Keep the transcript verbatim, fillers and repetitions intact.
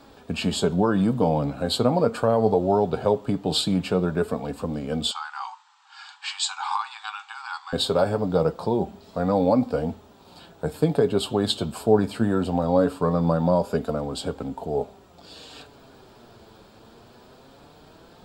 And she said, "Where are you going?" I said, "I'm going to travel the world to help people see each other differently from the inside out." She said, "How are you going to do that?" I said, "I haven't got a clue. I know one thing. I think I just wasted forty-three years of my life running my mouth thinking I was hip and cool."